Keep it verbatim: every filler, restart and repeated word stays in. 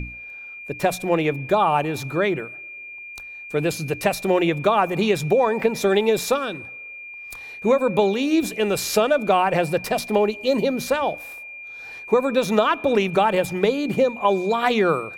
The testimony of God is greater. For this is the testimony of God that he is born concerning his Son. Whoever believes in the Son of God has the testimony in himself. Whoever does not believe God has made him a liar,